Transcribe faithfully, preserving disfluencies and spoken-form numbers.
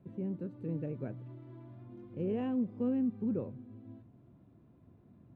mil novecientos treinta y cuatro. Era un joven puro.